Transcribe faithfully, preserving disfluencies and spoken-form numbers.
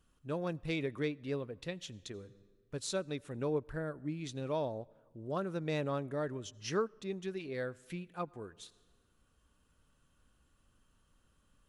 No one paid a great deal of attention to it, but suddenly, for no apparent reason at all, one of the men on guard was jerked into the air, feet upwards.